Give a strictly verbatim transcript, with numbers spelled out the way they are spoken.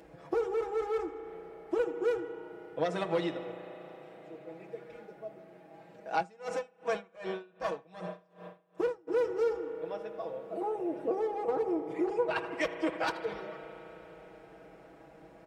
Vamos a hacer la pollita. Así no hace el, el pavo. ¿Cómo hace? ¿Cómo hace el pavo?